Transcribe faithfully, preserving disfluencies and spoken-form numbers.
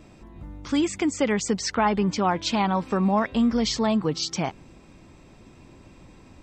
Please consider subscribing to our channel for more English language tips.